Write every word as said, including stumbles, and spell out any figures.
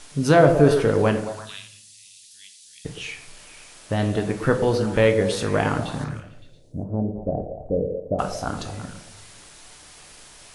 Zarathustra went rich. Then did the cripples and beggars surround him. The hunchback spake thus unto him.